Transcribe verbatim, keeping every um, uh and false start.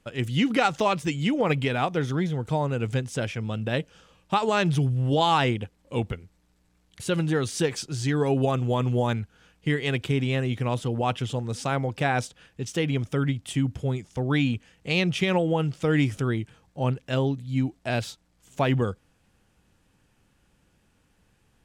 If you've got thoughts that you want to get out, there's a reason we're calling it Event Session Monday. Hotline's wide open. seven oh six, oh one one one here in Acadiana. You can also watch us on the simulcast at Stadium thirty-two point three and Channel one thirty-three on L U S Fiber.